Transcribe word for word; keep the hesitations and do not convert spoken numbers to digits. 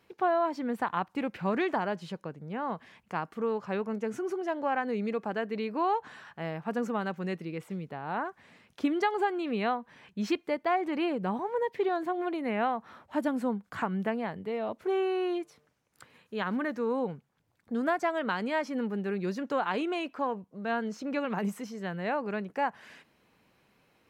싶어요 하시면서 앞뒤로 별을 달아주셨거든요. 그러니까 앞으로 가요광장 승승장구하라는 의미로 받아들이고 에, 화장솜 하나 보내드리겠습니다. 김정선 님이요. 이십 대 딸들이 너무나 필요한 선물이네요. 화장솜 감당이 안 돼요. 플리즈. 이 아무래도 눈화장을 많이 하시는 분들은 요즘 또 아이 메이크업만 신경을 많이 쓰시잖아요. 그러니까